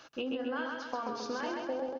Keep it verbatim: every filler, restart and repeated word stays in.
Yn 'e nacht fan snein op